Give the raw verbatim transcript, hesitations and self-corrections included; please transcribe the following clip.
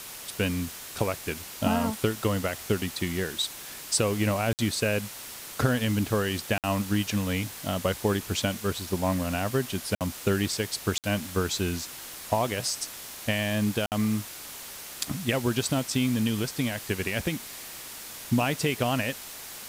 It's been collected, wow. um, thir- going back thirty-two years. So, you know, as you said, current inventory is down regionally uh, by forty percent versus the long run average. It's down thirty-six percent versus August. And um, yeah, we're just not seeing the new listing activity. I think my take on it